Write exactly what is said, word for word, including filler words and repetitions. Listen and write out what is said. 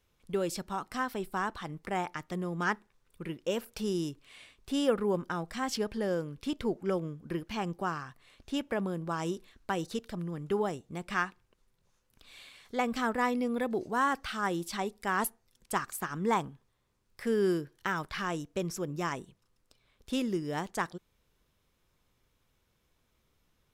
โดยเฉพาะค่าไฟฟ้าผันแปรอัตโนมัติหรือ เอฟ ที ที่รวมเอาค่าเชื้อเพลิงที่ถูกลงหรือแพงกว่าที่ประเมินไว้ไปคิดคำนวณด้วยนะคะแหล่งข่าวรายหนึ่งระบุว่าไทยใช้ก๊าซจากสามแหล่งคืออ่าวไทยเป็นส่วนใหญ่ที่เหลือจาก